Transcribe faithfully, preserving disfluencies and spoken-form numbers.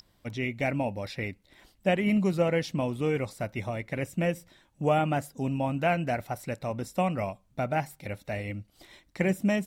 گرما باشید. در این گزارش موضوع رخصتی های کریسمس و مسئول ماندن در فصل تابستان را به بحث گرفته ایم. کریسمس